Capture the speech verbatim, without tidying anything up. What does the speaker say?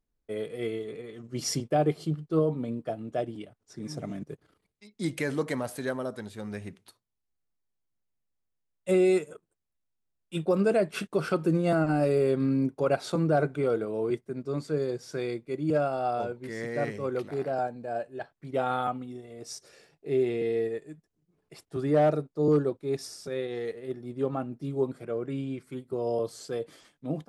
eh, eh, visitar Egipto me encantaría, sinceramente. ¿Y, y qué es lo que más te llama la atención de Egipto? Eh, y cuando era chico yo tenía eh, corazón de arqueólogo, ¿viste? Entonces eh, quería Ok, visitar todo lo que claro. eran la- las pirámides, eh, estudiar todo lo que es eh, el idioma antiguo en jeroglíficos. eh. Me gusta